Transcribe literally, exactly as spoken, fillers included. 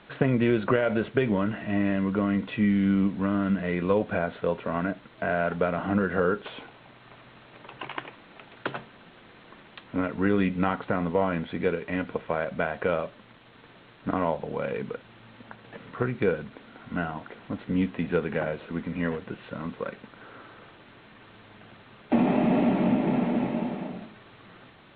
Next thing to do is grab this big one, and we're going to run a low pass filter on it at about one hundred hertz. And that really knocks down the volume, so you got to amplify it back up. Not all the way, but pretty good amount. Let's mute these other guys so we can hear what this sounds like.